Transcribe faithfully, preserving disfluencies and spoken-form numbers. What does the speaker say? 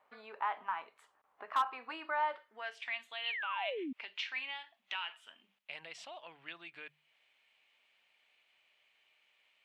You at Night. The copy we read was translated by Katrina Dodson. And I saw a really good